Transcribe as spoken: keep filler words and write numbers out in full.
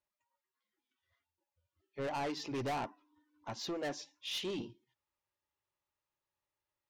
Her eyes lit up as soon as she